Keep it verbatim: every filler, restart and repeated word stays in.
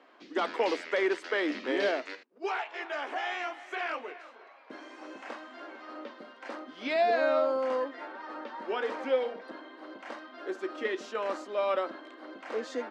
You gotta call a spade a spade, man. Yeah. What in the ham sandwich? Yeah. What it do? It's the kid Sean Slaughter. It's your